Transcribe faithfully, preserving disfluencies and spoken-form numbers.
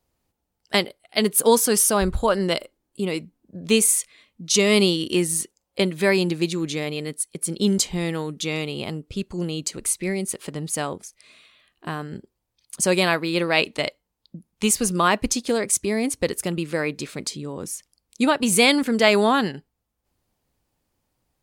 And and it's also so important that, you know, this journey is a very individual journey, and it's it's an internal journey, and people need to experience it for themselves. Um, so again, I reiterate that this was my particular experience, but it's going to be very different to yours. You might be Zen from day one.